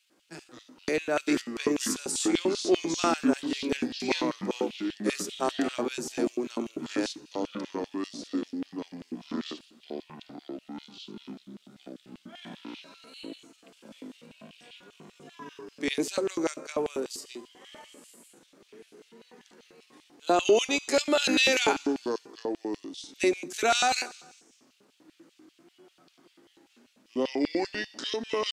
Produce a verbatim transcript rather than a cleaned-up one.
en la dispensación humana y en el tiempo es a través de una mujer. Piensa lo que acabo de decir. La única manera de entrar, la única manera